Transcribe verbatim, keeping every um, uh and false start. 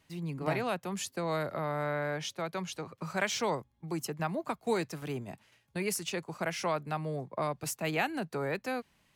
извини, говорила да. о том, что, э, что о том, что хорошо быть одному какое-то время, но если человеку хорошо одному э, постоянно, то это